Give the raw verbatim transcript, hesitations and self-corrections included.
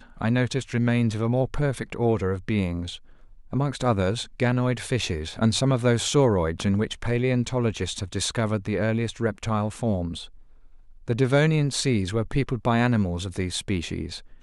I noticed remains of a more perfect order of beings, amongst others ganoid fishes and some of those sauroids in which paleontologists have discovered the earliest reptile forms. The Devonian seas were peopled by animals of these species,